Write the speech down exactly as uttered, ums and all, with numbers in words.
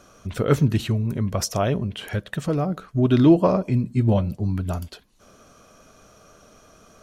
Veröffentlichungen im Bastei- und Hethke Verlag wurde Lora in Yvonne umbenannt.